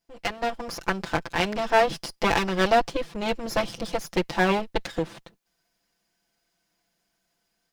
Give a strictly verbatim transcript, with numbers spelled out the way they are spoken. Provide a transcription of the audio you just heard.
Änderungsantrag eingereicht, der ein relativ nebensächliches Detail betrifft.